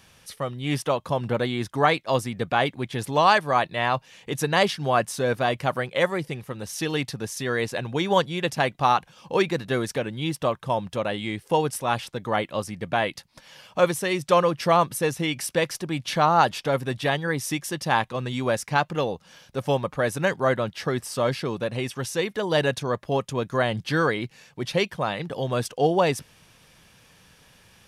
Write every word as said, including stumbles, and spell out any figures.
From news dot com dot a u's Great Aussie Debate, which is live right now. It's a nationwide survey covering everything from the silly to the serious, and we want you to take part. All you got to do is go to news dot com dot a u forward slash the Great Aussie Debate. Overseas, Donald Trump says he expects to be charged over the January sixth attack on the U S Capitol. The former president wrote on Truth Social that he's received a letter to report to a grand jury, which he claimed almost always